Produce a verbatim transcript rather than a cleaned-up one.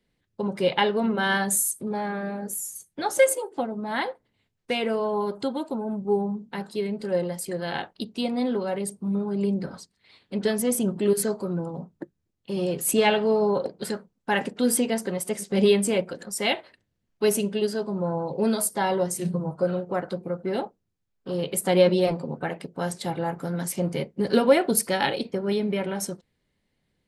como que algo más, más, no sé si informal, pero tuvo como un boom aquí dentro de la ciudad y tienen lugares muy lindos. Entonces, incluso como eh, si algo, o sea, para que tú sigas con esta experiencia de conocer, pues incluso como un hostal o así como con un cuarto propio, eh, estaría bien como para que puedas charlar con más gente. Lo voy a buscar y te voy a enviar las opciones.